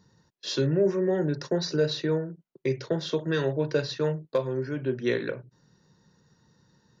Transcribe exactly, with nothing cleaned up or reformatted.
Ce mouvement de translation est transformé en rotation par un jeu de bielles.